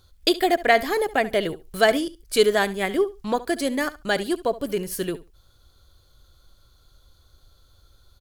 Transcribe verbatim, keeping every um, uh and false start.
ఇక్కడ ప్రధాన పంటలు వరి, చిరుధాన్యాలు, మొక్కజొన్న మరియు పప్పుదినుసులు.